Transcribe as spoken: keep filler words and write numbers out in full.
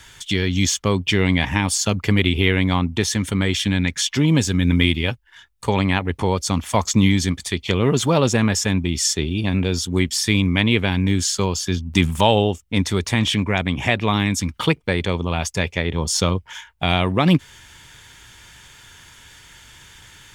You, you spoke during a House subcommittee hearing on disinformation and extremism in the media, calling out reports on Fox News in particular, as well as M S N B C. And as we've seen, many of our news sources devolve into attention-grabbing headlines and clickbait over the last decade or so, uh, running